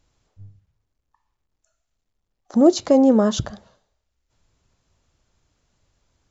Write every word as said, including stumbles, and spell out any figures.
внучка анимашка